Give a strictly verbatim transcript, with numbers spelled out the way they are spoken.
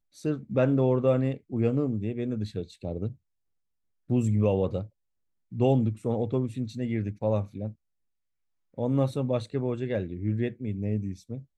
Sırf ben de orada hani uyanığım diye beni de dışarı çıkardı. Buz gibi havada. Donduk, sonra otobüsün içine girdik falan filan. Ondan sonra başka bir hoca geldi. Hürriyet miydi neydi ismi?